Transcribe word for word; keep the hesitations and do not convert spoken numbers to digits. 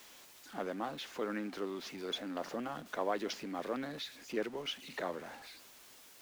Además, fueron introducidos en la zona caballos cimarrones, ciervos y cabras.